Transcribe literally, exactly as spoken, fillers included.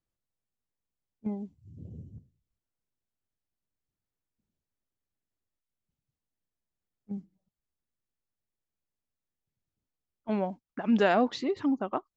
음. 음. 어머 남자야 혹시 상사가?